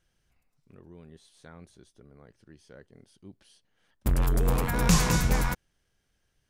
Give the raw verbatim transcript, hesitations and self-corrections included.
I'm gonna ruin your sound system in like three seconds. Oops.